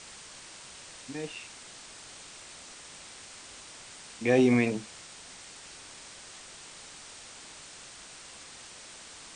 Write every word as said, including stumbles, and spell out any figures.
ماشي. جاي مني.